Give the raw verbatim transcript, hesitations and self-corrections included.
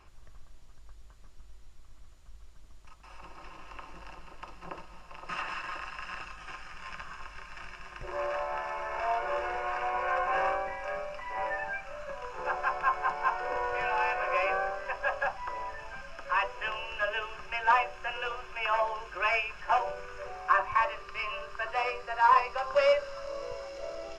Old grey coat, I've had it since the day that I got with.